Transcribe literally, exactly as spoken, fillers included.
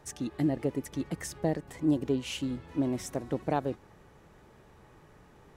energetický expert, někdejší ministr dopravy.